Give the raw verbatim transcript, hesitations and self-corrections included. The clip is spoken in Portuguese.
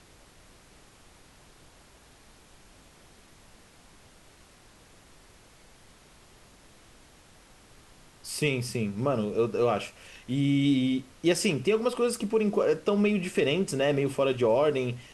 Sim, sim, mano, eu, eu acho. E, e assim, tem algumas coisas que por enquanto estão meio diferentes, né? Meio fora de ordem.